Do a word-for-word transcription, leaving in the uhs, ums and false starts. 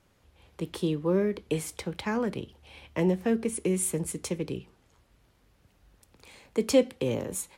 The key word is totality, and the focus is sensitivity. The tip is